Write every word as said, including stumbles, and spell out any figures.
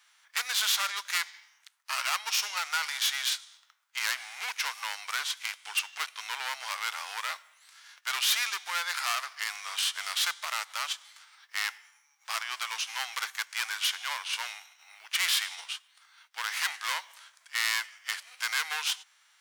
es necesario que hagamos un análisis, y hay muchos nombres, y por supuesto no lo vamos a ver ahora, pero sí les voy a dejar en las, en las separatas eh, varios de los nombres que tiene el Señor. Son muchísimos. Por ejemplo, eh, eh, tenemos